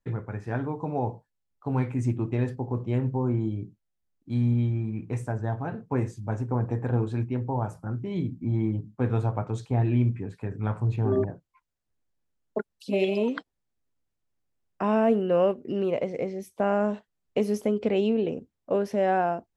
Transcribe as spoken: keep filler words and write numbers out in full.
Me parece algo como, como de que si tú tienes poco tiempo y, y estás de afán, pues básicamente te reduce el tiempo bastante y, y pues los zapatos quedan limpios, que es la funcionalidad. ¿Qué? Ay, no, mira, es- eso está, eso está increíble. O sea,